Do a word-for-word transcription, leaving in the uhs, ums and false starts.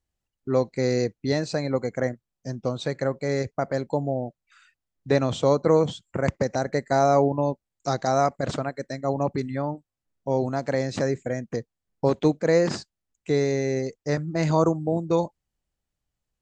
lo que piensan y lo que creen. Entonces creo que es papel como de nosotros respetar que cada uno, a cada persona que tenga una opinión o una creencia diferente. ¿O tú crees que es mejor un mundo